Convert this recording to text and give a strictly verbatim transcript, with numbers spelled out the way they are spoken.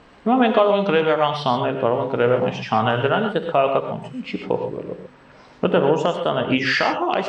Հիմա մենք կարող ենք ռևերանս անել, կարող ենք ռևերանս չանել, դրանից այդ քաղաքականությունը չի փոխվելու։ Որտեղ Ռուսաստանը իր շահը այս